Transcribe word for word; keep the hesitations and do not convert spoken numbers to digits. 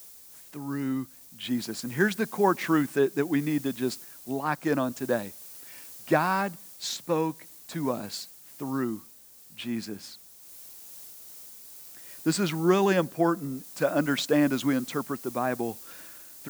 through Jesus. And here's the core truth that, that we need to just lock in on today. God spoke to us through Jesus. This is really important to understand as we interpret the Bible.